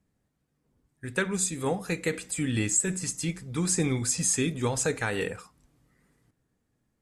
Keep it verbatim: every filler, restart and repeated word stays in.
Le tableau suivant récapitule les statistiques d'Ousseynou Cissé durant sa carrière.